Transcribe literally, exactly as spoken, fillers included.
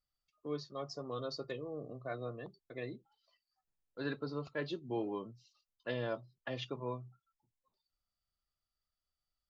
Tipo, esse final de semana eu só tenho um, um casamento pra ir, mas depois eu vou ficar de boa. É, acho que eu vou.